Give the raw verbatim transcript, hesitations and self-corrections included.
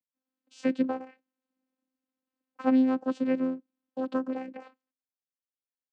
咳払い。髪がこすれる音ぐらいだ。